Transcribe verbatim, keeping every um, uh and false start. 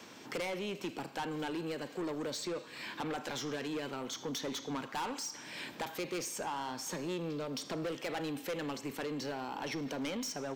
crèdit i, per tant, una línia de col·laboració amb la tresoreria dels Consells Comarcals. De fet, és seguint també el que venim fent amb els diferents ajuntaments. Sabeu